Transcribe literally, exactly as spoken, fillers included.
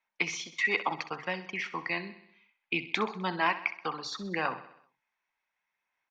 est situé entre Waldifogen et Durmenach dans le Sundgau.